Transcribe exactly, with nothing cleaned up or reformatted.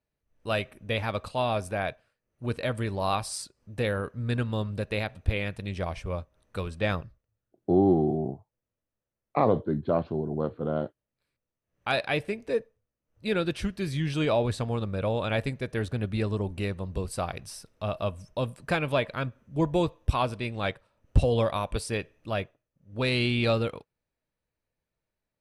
like they have a clause that with every loss, their minimum that they have to pay Anthony Joshua goes down. Ooh. I don't think Joshua would have went for that. I, I think that, you know, the truth is usually always somewhere in the middle, and I think that there's going to be a little give on both sides uh, of of kind of like I'm we're both positing like polar opposite, like way other